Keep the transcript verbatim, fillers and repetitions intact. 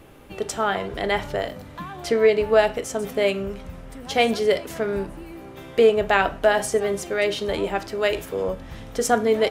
the time and effort to really work at something changes it from being about bursts of inspiration that you have to wait for to something that